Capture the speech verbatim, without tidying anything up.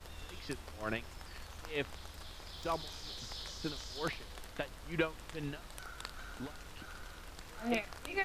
in the morning if someone is an abortion that you don't even know. Like, okay.